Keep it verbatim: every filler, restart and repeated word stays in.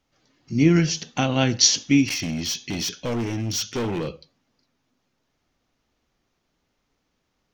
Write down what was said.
Nearest allied species is "Oriens gola".